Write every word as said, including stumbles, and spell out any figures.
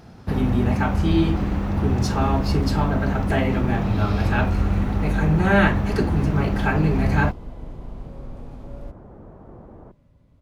ยินดีนะครับที่คุณชอบชื่นชอบและประทับใจในโรงแรมของเรานะครับในครั้งหน้าถ้าเกิดคุณจะมาอีกครั้งหนึ่งนะครับ